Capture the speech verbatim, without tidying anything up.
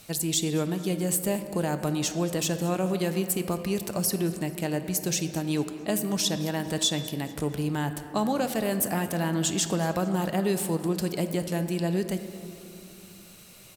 Érzéséről megjegyezte, korábban is volt eset arra, hogy a vé cé papírt a szülőknek kellett biztosítaniuk, ez most sem jelentett senkinek problémát. A Móra Ferenc általános iskolában már előfordult, hogy egyetlen délelőtt egy